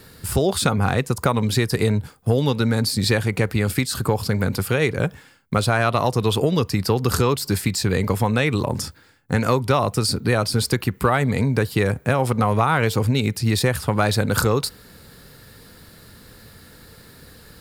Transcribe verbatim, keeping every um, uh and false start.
volgzaamheid, dat kan hem zitten in honderden mensen die zeggen, ik heb hier een fiets gekocht en ik ben tevreden. Maar zij hadden altijd als ondertitel de grootste fietsenwinkel van Nederland. En ook dat, dat is, ja, het is een stukje priming, dat je, hè, of het nou waar is of niet, je zegt van wij zijn de grootste.